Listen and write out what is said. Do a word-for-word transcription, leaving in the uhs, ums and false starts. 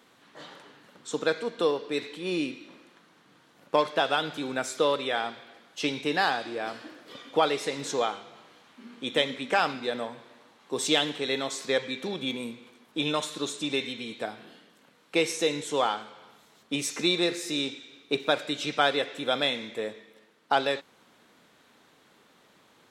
soprattutto per chi porta avanti una storia centenaria, quale senso ha? I tempi cambiano, così anche le nostre abitudini, il nostro stile di vita. Che senso ha iscriversi e partecipare attivamente alla